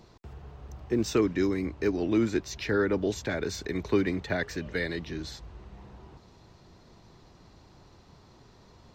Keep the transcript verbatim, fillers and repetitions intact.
In so doing, it will lose its charitable status, including tax advantages.